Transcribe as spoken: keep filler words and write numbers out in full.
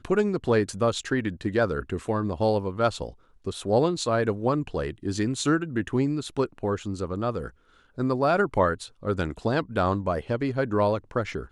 Putting the plates thus treated together to form the hull of a vessel, the swollen side of one plate is inserted between the split portions of another, and the latter parts are then clamped down by heavy hydraulic pressure.